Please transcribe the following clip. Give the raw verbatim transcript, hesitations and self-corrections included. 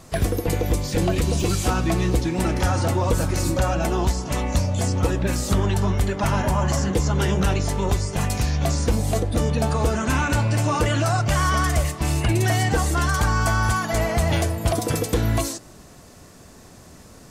Siamo lì sul pavimento in una casa vuota che sembra la nostra. Due persone, quante parole senza mai una risposta. Ci siamo fottuti ancora una notte fuori al locale. Meno male.